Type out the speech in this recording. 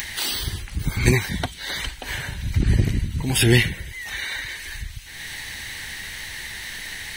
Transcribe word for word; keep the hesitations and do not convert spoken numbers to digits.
Miren cómo se ve.